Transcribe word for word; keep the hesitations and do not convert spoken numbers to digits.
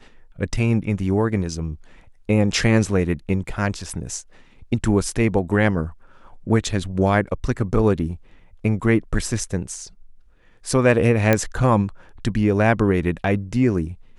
attained in the organism and translated in consciousness into a stable grammar which has wide applicability and great persistence, so that it has come to be elaborated ideally